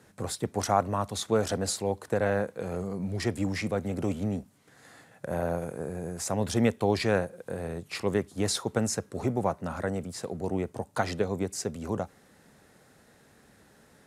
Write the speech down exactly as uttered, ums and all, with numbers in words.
prostě pořád má to svoje řemeslo, které může využívat někdo jiný. Samozřejmě to, že člověk je schopen se pohybovat na hraně více oborů, je pro každého vědce výhoda.